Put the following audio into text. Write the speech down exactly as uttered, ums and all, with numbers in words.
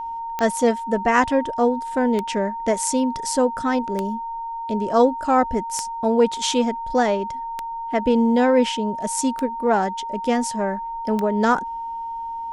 as if the battered old furniture that seemed so kindly, and the old carpets on which she had played, had been nourishing a secret grudge against her and were not